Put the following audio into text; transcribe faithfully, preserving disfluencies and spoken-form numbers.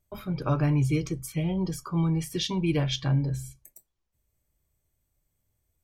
und organisierte Zellen des kommunistischen Widerstandes.